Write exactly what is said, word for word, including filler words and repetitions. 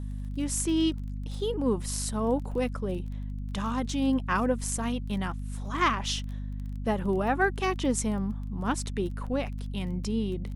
You see, he moved so quickly, dodging out of sight in a flash, that whoever catches him must be quick indeed.